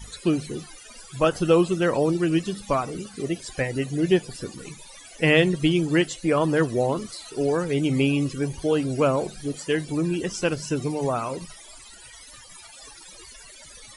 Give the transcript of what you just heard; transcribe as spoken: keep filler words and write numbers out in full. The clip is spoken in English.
exclusive, but to those of their own religious body it expanded munificently. And being rich beyond their wants, or any means of employing wealth which their gloomy asceticism allowed,